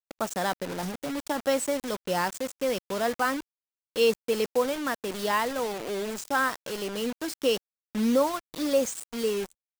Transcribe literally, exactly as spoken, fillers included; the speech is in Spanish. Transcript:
pasará, pero la gente muchas veces lo que hace es que decora el van, este, le ponen material o, o usa elementos que no les, les